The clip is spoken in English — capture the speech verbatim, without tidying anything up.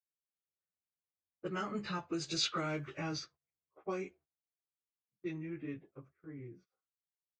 The mountaintop was described as quite denuded of trees.